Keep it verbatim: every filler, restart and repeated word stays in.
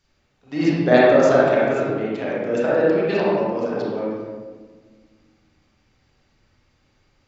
these better side characters and main characters, like they're doing this on purpose as well.